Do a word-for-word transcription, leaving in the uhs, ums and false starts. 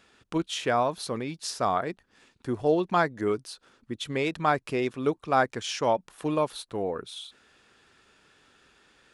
put shelves on each side to hold my goods, which made my cave look like a shop full of stores.